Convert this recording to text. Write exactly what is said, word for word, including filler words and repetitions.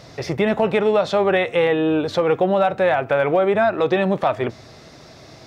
Si tienes cualquier duda sobre, el, sobre cómo darte de alta del webinar, lo tienes muy fácil.